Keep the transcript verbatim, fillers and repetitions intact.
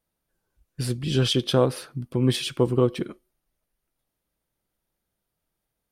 Zbliża się czas, by pomyśleć o powrocie